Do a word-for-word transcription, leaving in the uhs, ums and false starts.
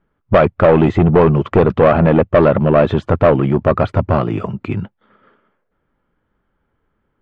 vaikka olisin voinut kertoa hänelle palermolaisesta taulujupakasta paljonkin.